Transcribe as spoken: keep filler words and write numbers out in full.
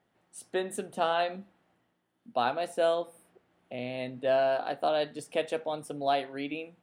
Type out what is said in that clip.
spend some time by myself, and uh, I thought I'd just catch up on some light reading.